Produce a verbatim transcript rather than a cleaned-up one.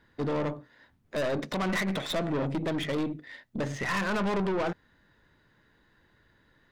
اداره. آه طبعا دي حاجه تحسب له، اكيد ده مش عيب، بس انا برضو